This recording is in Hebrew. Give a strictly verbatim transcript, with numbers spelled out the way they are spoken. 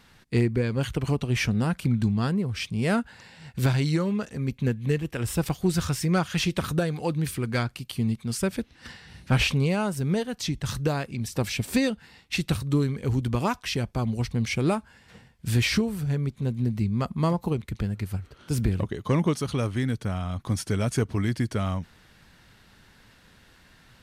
במערכת הבחירות הראשונה, כמדומני או שנייה, והיום מתנדנדת על סף אחוז החסימה, אחרי שהתאחדה עם עוד מפלגה קיקיונית נוספת, והשנייה זה מרץ שהתאחדה עם סתיו שפיר, שהתאחדו עם אהוד ברק, שהפעם ראש ממשלה, ושוב הם מתנדנדים. מה, מה קורה עם קמפיין הגוואלד? תסביר לי. אוקיי, קודם כל צריך להבין את הקונסטלציה הפוליטית ה...